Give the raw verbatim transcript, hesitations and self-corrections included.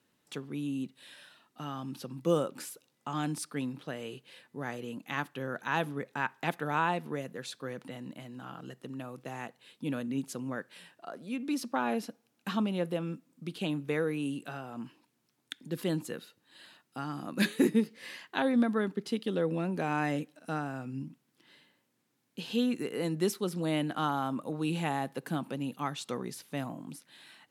to read um, some books on screenplay writing after I've re- uh, after I've read their script and and uh, let them know that, you know, it needs some work. Uh, you'd be surprised how many of them became very um, defensive. Um, I remember in particular one guy. Um, he and this was when um, we had the company Our Stories Films.